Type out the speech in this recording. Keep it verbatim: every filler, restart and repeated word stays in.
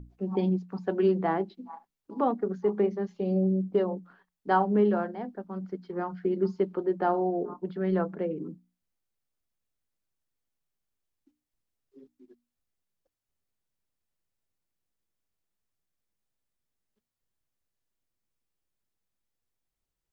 não tem responsabilidade. Bom que você pensa assim, então, dar o melhor, né? Para quando você tiver um filho, você poder dar o, o de melhor para ele.